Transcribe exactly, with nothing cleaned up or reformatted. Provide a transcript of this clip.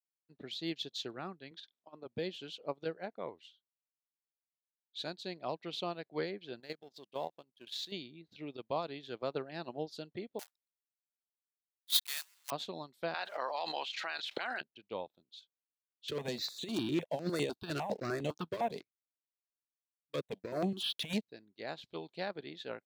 and perceives its surroundings on the basis of their echoes. Sensing ultrasonic waves enables the dolphin to see through the bodies of other animals and people. Skin, muscle, and fat are almost transparent to dolphins, so they see only a thin outline of the body. But the bones, teeth, and gas-filled cavities are